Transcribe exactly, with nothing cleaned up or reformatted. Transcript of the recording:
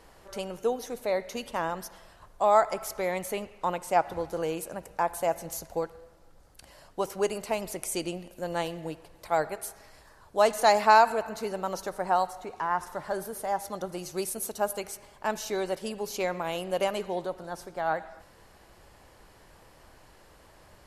of those referred to C A M S are experiencing unacceptable delays in accessing support, with waiting times exceeding the nine-week targets. Whilst I have written to the Minister for Health to ask for his assessment of these recent statistics, I am sure that he will share mine that any hold-up in this regard